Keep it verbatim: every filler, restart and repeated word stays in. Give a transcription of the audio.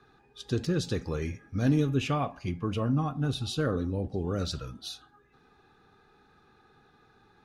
Statistically, many of the shopkeepers are not necessarily local residents.